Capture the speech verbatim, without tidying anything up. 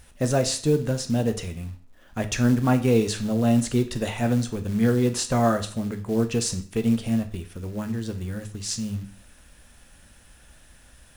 As I stood thus meditating, I turned my gaze from the landscape to the heavens where the myriad stars formed a gorgeous and fitting canopy for the wonders of the earthly scene.